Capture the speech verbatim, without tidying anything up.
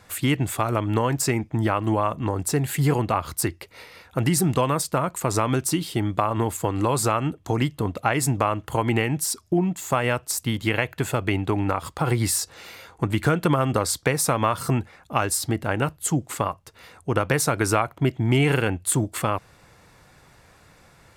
Auf jeden Fall am neunzehnten Januar neunzehnhundertvierundachtzig. An diesem Donnerstag versammelt sich im Bahnhof von Lausanne Polit- und Eisenbahnprominenz und feiert die direkte Verbindung nach Paris. Und wie könnte man das besser machen als mit einer Zugfahrt? Oder besser gesagt mit mehreren Zugfahrten.